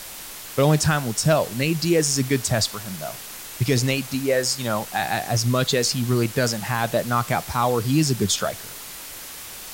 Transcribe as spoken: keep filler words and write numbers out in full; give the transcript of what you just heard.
But only time will tell. Nate Diaz is a good test for him, though, because Nate Diaz, you know, a- as much as he really doesn't have that knockout power, he is a good striker.